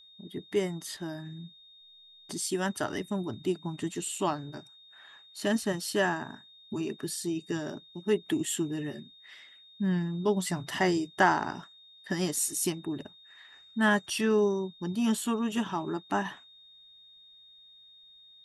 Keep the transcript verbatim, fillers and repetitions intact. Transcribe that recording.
我就变成只希望找到一份稳定工作就算了。想想下，我也不是一个不会读书的人，嗯，梦想太大，可能也实现不了，那就稳定的收入就好了吧。